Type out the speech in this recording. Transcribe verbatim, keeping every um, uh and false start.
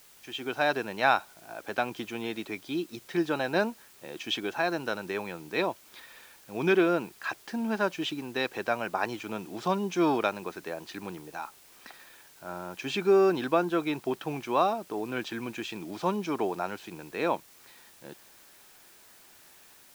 주식을 사야 되느냐, 배당 기준일이 되기 이틀 전에는 주식을 사야 된다는 내용이었는데요. 오늘은 같은 회사 주식인데 배당을 많이 주는 우선주라는 것에 대한 질문입니다. 어, 주식은 일반적인 보통주와 또 오늘 질문 주신 우선주로 나눌 수 있는데요.